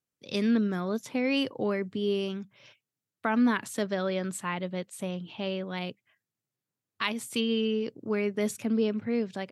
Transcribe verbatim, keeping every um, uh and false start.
in the military or being from that civilian side of it, saying, hey, like, I see where this can be improved. Like,